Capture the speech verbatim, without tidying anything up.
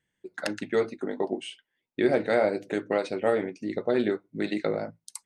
antibiootikumi kogus ja ühelgi ajahetkel pole seal ravimit liiga palju või liiga vähe.